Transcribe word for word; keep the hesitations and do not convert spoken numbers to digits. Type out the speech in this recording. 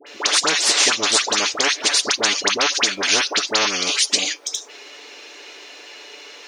Бачите, щоб законопроект вступав в податку в бюджет планується.